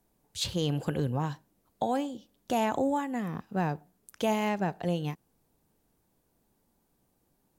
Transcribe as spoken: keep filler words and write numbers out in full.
เชมคนอื่นว่าโอ๊ยแกอ้วนอ่ะแบบแกแบบอะไรเงี้ย